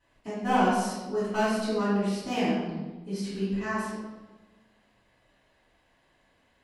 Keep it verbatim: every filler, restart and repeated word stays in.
And thus, with us to understand is to be passive.